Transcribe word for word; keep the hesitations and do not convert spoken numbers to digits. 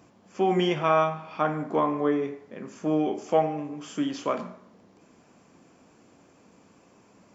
Foo Mee Har Han Guangwei and Fong Swee Suan